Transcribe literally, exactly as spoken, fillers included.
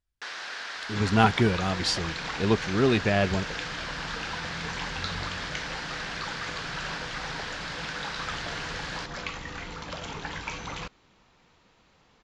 It was not good, obviously. It looked really bad when...